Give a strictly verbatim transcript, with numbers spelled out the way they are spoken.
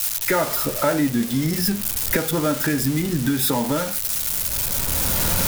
quatre allée de Guise, quatre-vingt-treize mille deux cent vingt